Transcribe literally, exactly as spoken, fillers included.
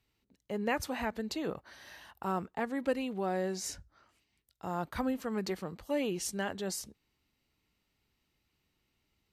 And that's what happened too. Um, everybody was uh, coming from a different place, not just